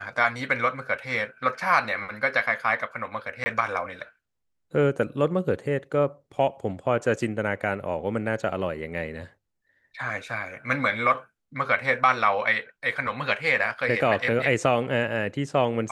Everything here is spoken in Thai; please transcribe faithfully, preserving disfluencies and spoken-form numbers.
แต่อันนี้เป็นรสมะเขือเทศรสชาติเนี่ยมันก็จะคล้ายๆกับขนมมะเขือเทศบ้านเรานี่แหละเออแต่รสมะเขือเทศก็เพราะผมพอจะจินตนาการออกว่ามันน่าจะอร่อยยังไงนะใช่ใช่มันเหมือนรสมะเขือเทศบ้านเราไอไอขนมมะเขือเทศนะเคยเคยเห็นไหมเอฟเอฟกออกเคยไอซองอ่าอ่าที่ซองมัน